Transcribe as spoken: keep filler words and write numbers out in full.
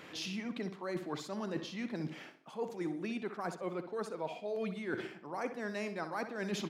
that you can pray for, someone that you can hopefully lead to Christ over the course of a whole year. Write their name down, write their initial